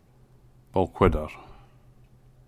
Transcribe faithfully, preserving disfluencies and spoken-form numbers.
All Quiddar.